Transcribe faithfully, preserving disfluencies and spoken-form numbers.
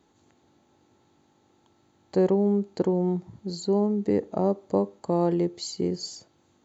трум трум зомби апокалипсис